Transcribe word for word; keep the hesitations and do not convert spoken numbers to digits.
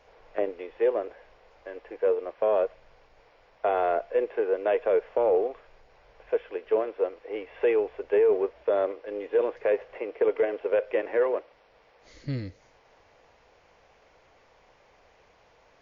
and New Zealand in two thousand five uh, into the NATO fold, officially joins them, he seals the deal with, um, in New Zealand's case, ten kilograms of Afghan heroin. Hmm.